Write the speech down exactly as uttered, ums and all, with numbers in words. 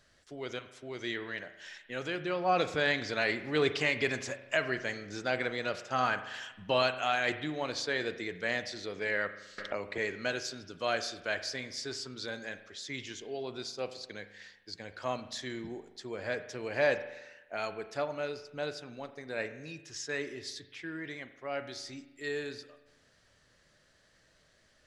for them, for the arena. You know, there, there are a lot of things, and I really can't get into everything. There's not going to be enough time, but I do want to say that the advances are there. Okay, the medicines, devices, vaccine systems, and, and procedures, all of this stuff is going to is going to come to to a head to a head. Uh, with telemedicine, one thing that I need to say is security and privacy is